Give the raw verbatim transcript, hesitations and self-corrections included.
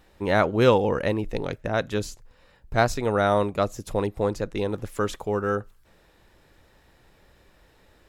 at will or anything like that. Just passing around, got to twenty points at the end of the first quarter.